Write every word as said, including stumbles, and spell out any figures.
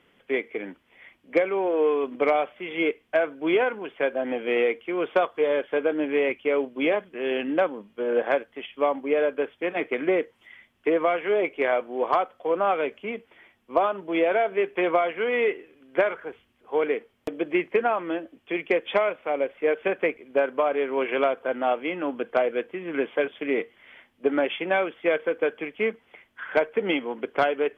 فکرن قالوا براسيجي اف بوير بو سدم ويكي وساقيا سدم ويكي او بوير نبو هر تشوان بوير دسپينه كلي پیواجوه کی هبو هات قوناغه کی وان بویره و پیواجوه درخست هوله بدیتنا من ترکیه چهار ساله سیاست درباره روجلات ناوین و به تایبتیز لسر سوریه دمشینه و سیاست ترکیه ختمی بو به تایبت